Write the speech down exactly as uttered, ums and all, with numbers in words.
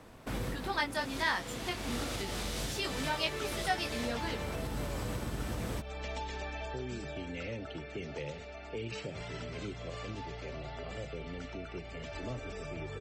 교통안전이나 주택 공급 등 시 운영의 필수적인 인력을